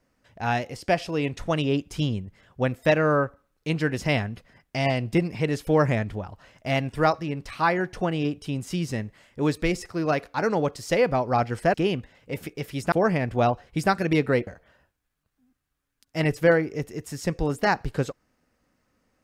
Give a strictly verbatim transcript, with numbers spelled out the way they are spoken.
uh, especially in twenty eighteen when Federer injured his hand and didn't hit his forehand well. And throughout the entire twenty eighteen season, it was basically like, I don't know what to say about Roger Federer's game. If, if he's not forehand well, he's not going to be a great player. And it's very, it's, it's as simple as that, because